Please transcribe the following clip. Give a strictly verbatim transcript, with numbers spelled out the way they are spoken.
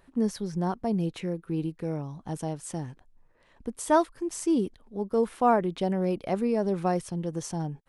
Agnes was not by nature a greedy girl, as I have said, but self-conceit will go far to generate every other vice under the sun.